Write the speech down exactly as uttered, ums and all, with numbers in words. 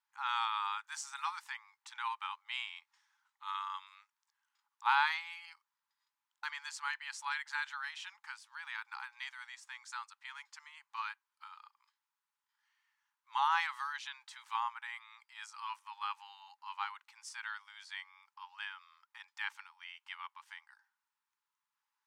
uh, this is another thing to know about me. Um, I, I mean, this might be a slight exaggeration, because really I, neither of these things sounds appealing to me, but um, my aversion to vomiting is of the level of I would consider losing a limb and definitely give up a finger.